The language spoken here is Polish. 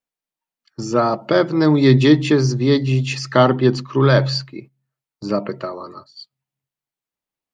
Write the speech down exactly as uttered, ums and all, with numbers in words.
"Zapewne jedziecie zwiedzić skarbiec królewski?" zapytała nas.